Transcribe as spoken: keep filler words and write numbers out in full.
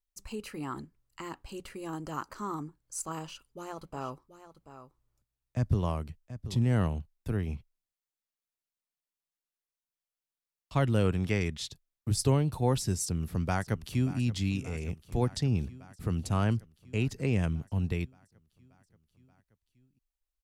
Patreon at patreon.com slash wildbow. Wildbow. Epilogue. Gennaro three. Hard load engaged. Restoring core system from backup Q E G A fourteen from time eight a m on date.